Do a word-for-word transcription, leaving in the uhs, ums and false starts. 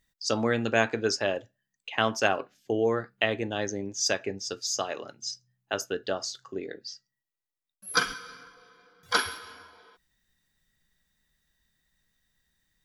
somewhere in the back of his head, counts out four agonizing seconds of silence as the dust clears.